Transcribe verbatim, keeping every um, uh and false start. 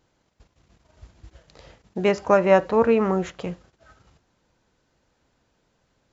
без клавиатуры и мышки